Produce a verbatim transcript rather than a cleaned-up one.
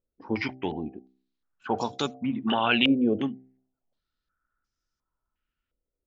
Çocuk doluydu. Sokakta bir mahalleye iniyordum.